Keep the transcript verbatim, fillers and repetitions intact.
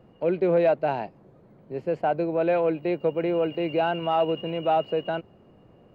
उल्टी हो जाता है। जैसे साधु को बोले उल्टी खोपड़ी उल्टी ज्ञान माँ भूतनी बाप शैतान।